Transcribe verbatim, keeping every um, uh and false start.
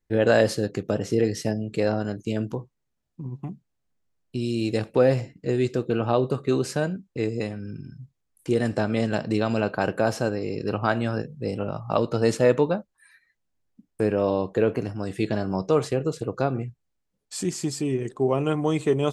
Es verdad eso de que pareciera que se han quedado en el tiempo. Ujú. Y después he visto que los autos que usan eh, tienen también, la, digamos, la carcasa de, de los años de, de los autos de esa época, pero creo que les modifican el motor, ¿cierto? Se lo cambian. Sí, sí, sí, el cubano es muy ingenioso